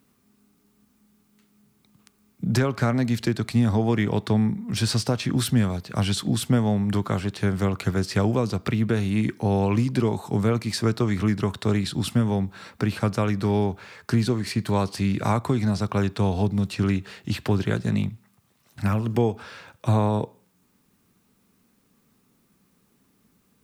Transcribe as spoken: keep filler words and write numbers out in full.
Dale Carnegie v tejto knihe hovorí o tom, že sa stačí usmievať a že s úsmevom dokážete veľké veci a uvádza príbehy o lídroch, o veľkých svetových lídroch, ktorí s úsmevom prichádzali do krízových situácií a ako ich na základe toho hodnotili ich podriadení. Alebo uh,